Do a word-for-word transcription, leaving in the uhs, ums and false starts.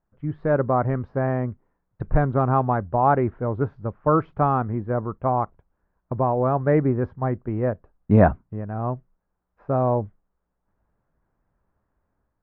you said about him saying, depends on how my body feels. This is the first time he's ever talked about, well, maybe this might be it. Yeah. You know? So